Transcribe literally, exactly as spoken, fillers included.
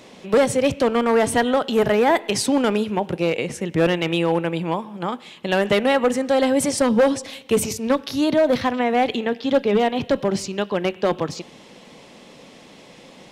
voy a hacer esto, no, no voy a hacerlo, y en realidad es uno mismo, porque es el peor enemigo uno mismo, ¿no? El noventa y nueve por ciento de las veces sos vos que decís, no quiero dejarme ver y no quiero que vean esto por si no conecto o por si...